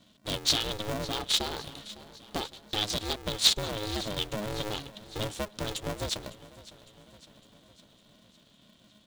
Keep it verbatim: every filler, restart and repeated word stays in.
Outside the world outside. But as it had been snowing heavily during the night, no footprints were visible.